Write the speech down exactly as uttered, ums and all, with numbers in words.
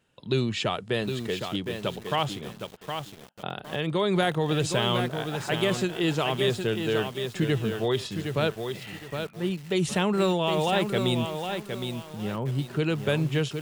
Lou shot Vince because he was double crossing him. Uh, and going back over the sound, over the sound, I guess it is obvious that they're, they're two different voices, but, but they they sounded a lot alike. I mean, I mean, you know, he could have been just